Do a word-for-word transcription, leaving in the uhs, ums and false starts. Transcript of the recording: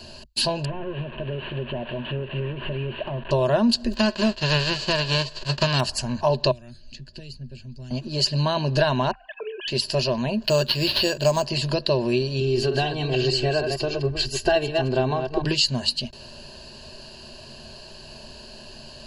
Są dwa różne podejścia do teatru. Reżyser jest autorem spektaklu, reżyser jest wykonawcą autora. Czy kto jest na pierwszym planie? Jeśli mamy dramat, jest stworzony, to oczywiście dramat jest gotowy i zadaniem reżysera jest to, żeby przedstawić ten dramat publiczności.